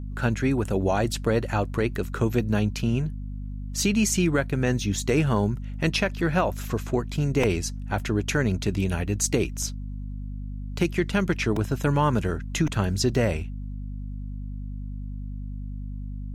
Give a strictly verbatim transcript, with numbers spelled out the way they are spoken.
country with a widespread outbreak of COVID nineteen, C D C recommends you stay home and check your health for fourteen days after returning to the United States. Take your temperature with a thermometer two times a day.